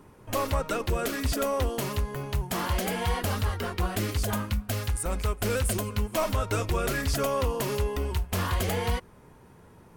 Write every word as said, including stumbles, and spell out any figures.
Bamata kwarisho aye bamata kwarisha Zandla phezulu bamata kwarisho aye